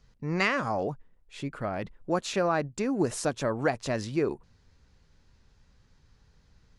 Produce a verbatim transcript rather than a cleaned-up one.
"Now," she cried, "what shall I do with such a wretch as you?"